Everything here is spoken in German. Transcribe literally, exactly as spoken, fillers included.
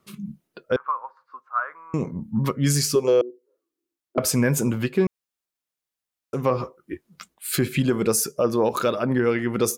einfach auch so zu zeigen, wie sich so eine Abstinenz entwickeln. Einfach für viele wird das, also auch gerade Angehörige, wird das